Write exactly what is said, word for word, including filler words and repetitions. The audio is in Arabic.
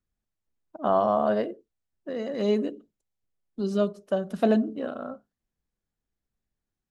اه ايه إيه ده؟ بالظبط، ت- تفلت.